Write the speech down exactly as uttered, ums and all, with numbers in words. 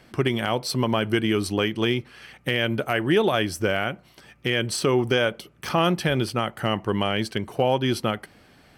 putting out some of my videos lately, and I realized that. And so that content is not compromised and quality is not